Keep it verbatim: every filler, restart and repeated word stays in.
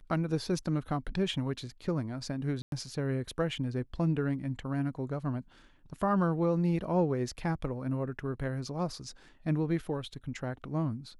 under the system of competition which is killing us and whose necessary expression is a plundering and tyrannical government, the farmer will need always capital in order to repair his losses, and will be forced to contract loans.